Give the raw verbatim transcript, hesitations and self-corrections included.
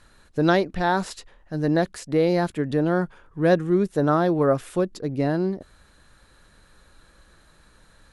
The night passed, and the next day after dinner, Red Ruth and I were afoot again.